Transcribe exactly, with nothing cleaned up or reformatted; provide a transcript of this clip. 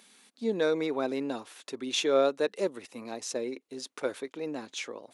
You know me well enough to be sure that everything I say is perfectly natural.